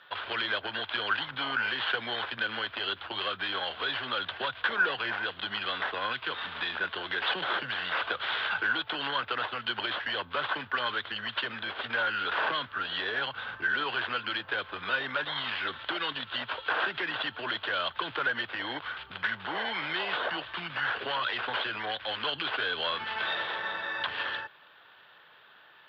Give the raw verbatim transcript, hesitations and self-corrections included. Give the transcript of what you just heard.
Pour la remontée en Ligue deux, les Chamois ont finalement été rétrogradés en Régional trois. Que leur réserve deux mille vingt-cinq? Des interrogations subsistent. Le tournoi international de Bressuire bat son plein avec les huitièmes de finale simple hier. Le régional de l'étape Maë Malige, tenant du titre, s'est qualifié pour l'écart. Quant à la météo, du beau mais surtout du froid essentiellement en nord de Sèvres.